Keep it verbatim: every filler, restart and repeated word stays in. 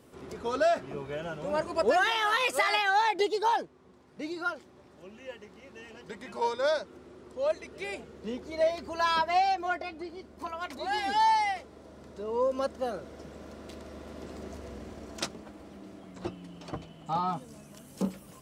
खोले हो गया ना तुम्हारे को पता ओए ओए साले ओए डिक्की खोल डिक्की खोल खोल लिया डिक्की देख ले डिक्की खोल खोल डिक्की डिक्की नहीं खुला बे मोटे डिक्की खोलवा डिक्की तो मत कर हां